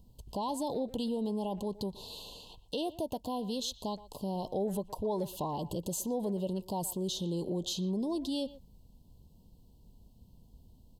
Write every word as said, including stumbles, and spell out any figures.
отказа о приеме на работу. Это такая вещь, как overqualified. Это слово наверняка слышали очень многие.